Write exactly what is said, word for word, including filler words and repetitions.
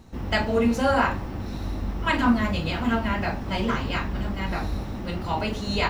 แต่โปรดิวเซอร์อ่ะมันทำงานอย่างเงี้ยมันทำงานแบบไหลๆอ่ะมันทำงานแบบเหมือนขอไปทีอ่ะ